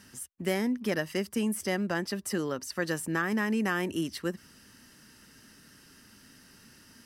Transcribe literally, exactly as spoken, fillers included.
Then get a fifteen-stem bunch of tulips for just nine ninety-nine each with